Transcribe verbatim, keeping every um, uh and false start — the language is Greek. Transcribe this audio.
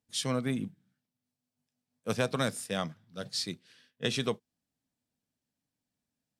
Σημαίνει ότι το θέατρο είναι θέαμα, εντάξει. Έχει το